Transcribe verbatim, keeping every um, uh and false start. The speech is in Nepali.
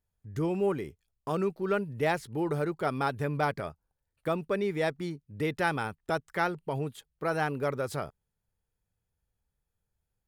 डोमोले अनुकूलन ड्यासबोर्डहरूका माध्यमबाट कम्पनीव्यापी डेटामा तत्काल पहुँच प्रदान गर्दछ।